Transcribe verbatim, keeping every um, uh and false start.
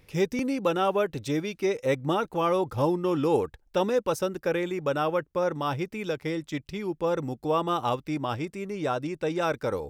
ખેતીની બનાવટ જેવી કે એગમાર્કવાળો ઘઉંનો લોટ તમે પસંદ કરેલી બનાવટ પર માહિતી લખેલ ચિઠ્ઠી ઉપર મૂકવામાં આવતી માહિતીની યાદી તૈયાર કરો.